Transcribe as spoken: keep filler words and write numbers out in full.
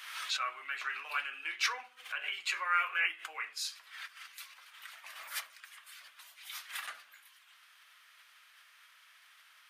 So we're measuring line and neutral at each of our outlet points.